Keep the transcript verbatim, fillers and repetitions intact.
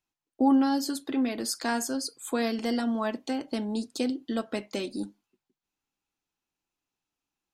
Uno de sus primeros casos fue el de la muerte de Miquel Lopetegui.